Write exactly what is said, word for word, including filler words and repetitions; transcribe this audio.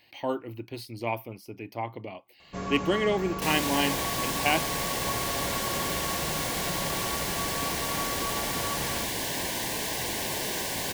part of the Pistons offense that they talk about. They bring it over the timeline and pass.